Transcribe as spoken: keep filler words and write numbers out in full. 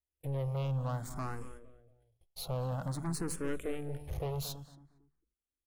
in your main Wi-Fi. So yeah, as you can see, it's working. Please